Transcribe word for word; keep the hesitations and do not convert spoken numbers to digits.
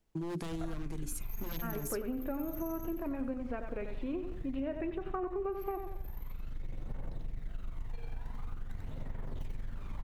Muda aí, é uma delícia. Ah, pois então eu vou tentar me organizar por aqui e de repente eu falo com você.